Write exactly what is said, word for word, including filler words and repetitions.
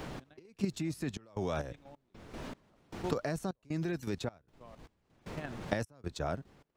एक ही चीज से जुड़ा हुआ है। तो ऐसा केंद्रित विचार, ऐसा विचार